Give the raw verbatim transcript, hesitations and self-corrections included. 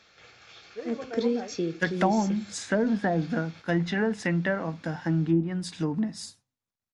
The town serves as the cultural center of the Hungarian Slovenes.